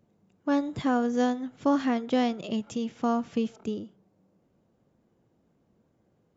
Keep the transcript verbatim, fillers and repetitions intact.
one thousand four hundred and eighty four fifty